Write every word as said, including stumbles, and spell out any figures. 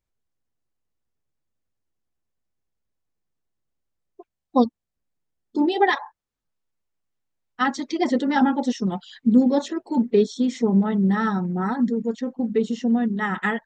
ও, তুমি এবার, আচ্ছা ঠিক আছে, তুমি আমার কথা শোনো। দু বছর খুব বেশি সময় না মা, দু বছর খুব বেশি সময় না। আর